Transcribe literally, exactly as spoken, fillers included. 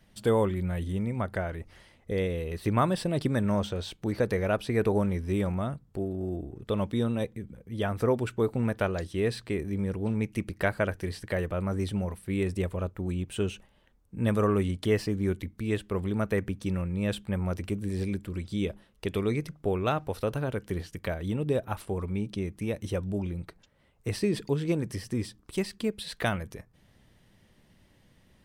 Είστε όλοι να γίνει, μακάρι. Ε, θυμάμαι σε ένα κείμενό σας που είχατε γράψει για το γονιδίωμα, που, τον οποίο για ανθρώπους που έχουν μεταλλαγές και δημιουργούν μη τυπικά χαρακτηριστικά, για παράδειγμα δυσμορφίες, διαφορά του ύψος, νευρολογικές ιδιοτυπίες, προβλήματα επικοινωνίας, πνευματική δυσλειτουργία. Και το λέω γιατί πολλά από αυτά τα χαρακτηριστικά γίνονται αφορμή και αιτία για bullying. Εσείς ως γενετιστής, ποιες σκέψεις κάνετε?